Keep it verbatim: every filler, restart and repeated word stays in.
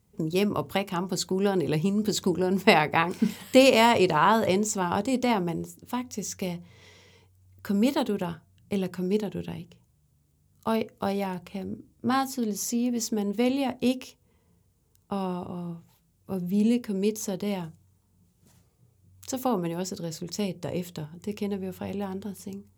hjem og prikke ham på skulderen, eller hende på skulderen hver gang. Det er et eget ansvar, og det er der, man faktisk skal, committer du dig, eller committer du dig ikke? Og, og jeg kan meget tydeligt sige, hvis man vælger ikke at, at, at ville committe sig der, så får man jo også et resultat derefter. Det kender vi jo fra alle andre ting.